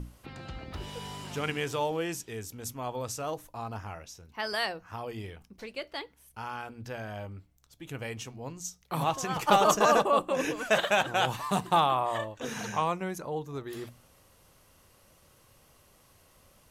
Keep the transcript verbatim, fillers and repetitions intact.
Joining me as always is Miss Marvel herself, Anna Harrison. Hello. How are you? I'm pretty good, thanks. And um, speaking of ancient ones, oh. Martin Carter. Wow. Anna is older than me.